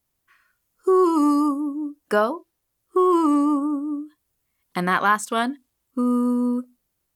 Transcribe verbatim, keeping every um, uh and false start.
Ooh, go, ooh. And that last one, ooh.